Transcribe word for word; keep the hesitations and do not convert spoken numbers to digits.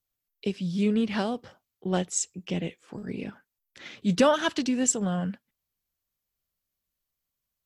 if you need help, let's get it for you. You don't have to do this alone.